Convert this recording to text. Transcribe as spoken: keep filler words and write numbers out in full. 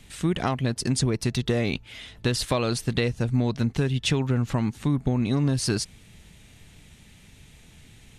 food outlets in Soweto today. This follows the death of more than thirty children from foodborne illnesses